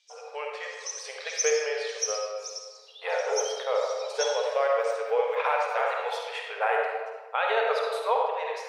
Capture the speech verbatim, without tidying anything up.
Coolen Titel, so ein bisschen Clickbait-mäßig und dann. Ja, das ist krass. Du musst dann mal fragen, was der wollen. Hardstyle muss mich beleidigen. Ah ja, das guckst du auch demnächst.